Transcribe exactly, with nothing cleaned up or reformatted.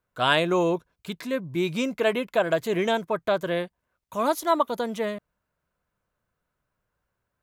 कांय लोक कितले बेगीन क्रेडिट कार्डाच्या रिणांत पडटात रे, कळचना म्हाका तांचें.